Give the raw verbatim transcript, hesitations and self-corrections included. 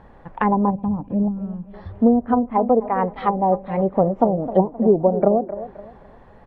อนามัยตลอดเวลาเมื่อเข้าใช้บริการภายในสถานีขนส่งและอยู่บนรถ